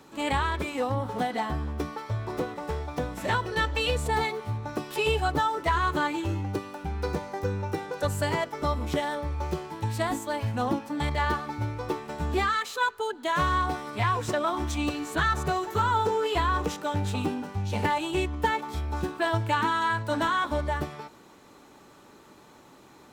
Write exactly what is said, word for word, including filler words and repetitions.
rádio hledá. Zrovna píseň příhodnou dávají, to se bohužel přeslechnout nedá. Já šlapu dál, já už se loučím s láskou tvou, já už končím, že hrají teď velká to náhoda.